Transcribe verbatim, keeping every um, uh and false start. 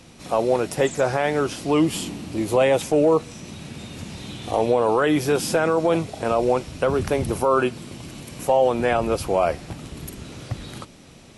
I want to take the hangers loose, these last four. I want to raise this center one, and I want everything diverted, falling down this way.